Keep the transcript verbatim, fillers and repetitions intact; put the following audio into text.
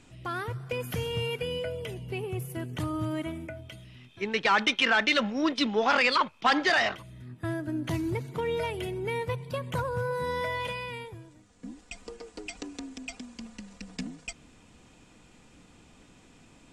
இன்னைக்கு அடிக்கிற அடியில மூஞ்சி முகரையெல்லாம் பஞ்சராயிரும். அவன் கண்ணுக்குள்ள என்ன வைக்க போற?